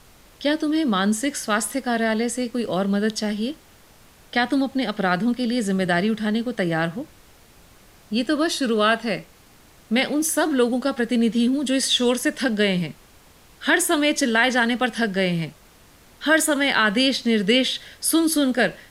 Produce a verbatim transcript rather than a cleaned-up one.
क्या तुम्हें मानसिक स्वास्थ्य कार्यालय से कोई और मदद चाहिए? क्या तुम अपने अपराधों के लिए जिम्मेदारी उठाने को तैयार हो? ये तो बस शुरुआत है। मैं उन सब लोगों का प्रतिनिधि हूँ जो इस शोर से थक गए हैं, हर समय चिल्लाए जाने पर थक गए हैं, हर समय आदेश निर्देश सुन सुनकर